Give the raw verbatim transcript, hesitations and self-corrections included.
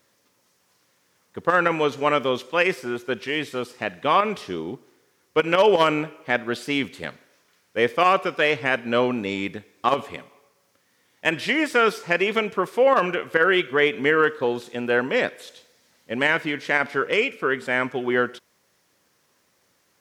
Capernaum was one of those places that Jesus had gone to, but no one had received him. They thought that they had no need of him. And Jesus had even performed very great miracles in their midst. In Matthew chapter eight, for example, we are told